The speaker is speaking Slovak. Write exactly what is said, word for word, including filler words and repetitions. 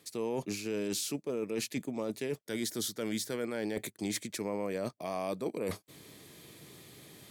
to, že super reštiku máte, takisto sú tam vystavené aj nejaké knižky, čo mám aj ja. A dobre.